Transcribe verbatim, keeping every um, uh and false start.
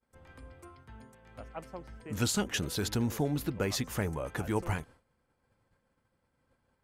The suction system forms the basic framework of your practice.